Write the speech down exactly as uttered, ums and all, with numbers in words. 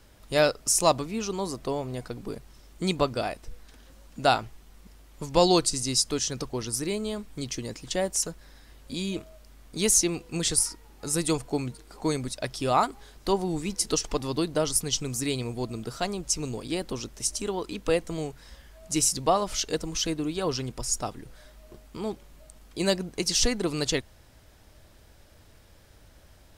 Я слабо вижу, но зато мне как бы не багает. Да, в болоте здесь точно такое же зрение, ничего не отличается. И если мы сейчас зайдем в какой-нибудь океан, то вы увидите то, что под водой даже с ночным зрением и водным дыханием темно. Я это уже тестировал, и поэтому десять баллов этому шейдеру я уже не поставлю. Ну, иногда эти шейдеры в начале...